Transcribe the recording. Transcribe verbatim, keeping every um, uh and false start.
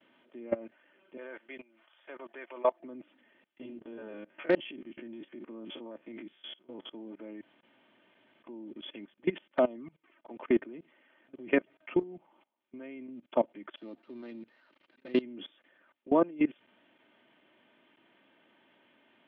There, there have been several developments in the friendship between these people, and so I think it's also a very cool thing. This time, concretely, we have two main topics or two main aims. One is